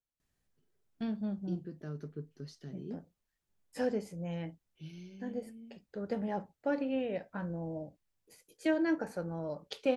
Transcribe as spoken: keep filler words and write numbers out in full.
うんうんうん。インプットアウトプットしたり。えっと、そうですね。へなんですえ。けど、でもやっぱり、あの、一応なんかその規